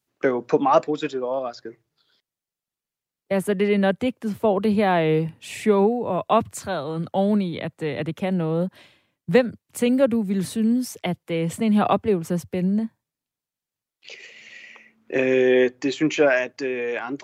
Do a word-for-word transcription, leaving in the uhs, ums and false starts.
blev på meget positivt overrasket. Altså det er, når digtet får det her show og optræden oveni, at, at det kan noget. Hvem tænker du ville synes, at sådan en her oplevelse er spændende? Øh, det synes jeg, at øh, andre